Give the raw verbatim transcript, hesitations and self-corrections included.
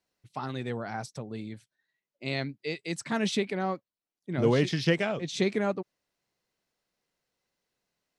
finally they were asked to leave. And it, it's kind of shaken out, you know, the way it should shake out. It's shaken out the